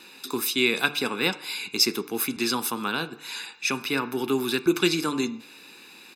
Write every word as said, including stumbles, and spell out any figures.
Escoffier à Pierrevert, et c'est au profit des enfants malades. Jean-Pierre Bourdeau, vous êtes le président des